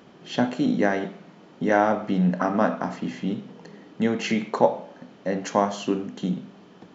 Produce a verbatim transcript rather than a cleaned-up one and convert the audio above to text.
Shaikh Yahya Bin Ahmed Afifi Neo Chwee Kok and Chua Soo Khim